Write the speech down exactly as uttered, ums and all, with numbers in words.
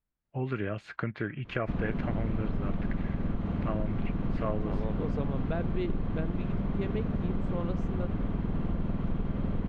Olur ya, sıkıntı yok. İki haftaya tamamlarız artık. Tamamdır. Sağ olasın. Tamam, o zaman ben bir ben bir gidip yemek yiyeyim, sonrasında